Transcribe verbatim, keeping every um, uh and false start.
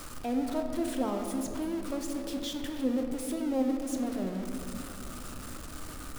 Anne dropped her flowers and sprang across the kitchen to him at the same moment as Marilla.